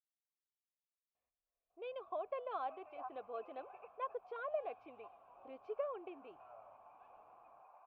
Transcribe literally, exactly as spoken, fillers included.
నేను హోటల్లో ఆర్డర్ చేసిన భోజనం నాకు చాలా నచ్చింది. రుచిగా ఉండింది.